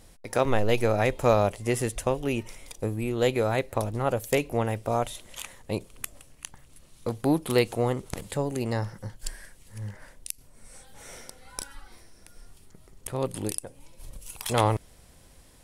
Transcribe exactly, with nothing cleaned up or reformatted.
I got my Lego iPod. This is totally a real Lego iPod, not a fake one I bought. I, a bootleg one. Totally not. Totally. No.